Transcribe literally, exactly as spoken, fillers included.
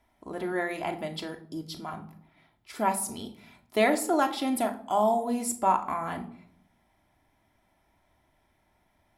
literary adventure each month. Trust me, their selections are always spot on.